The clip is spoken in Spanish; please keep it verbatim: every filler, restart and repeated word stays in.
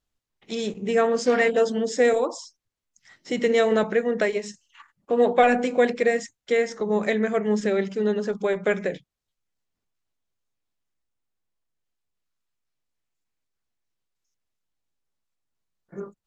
Y digamos, sobre los museos, sí tenía una pregunta y es, como para ti, ¿cuál crees que es como el mejor museo, el que uno no se puede perder?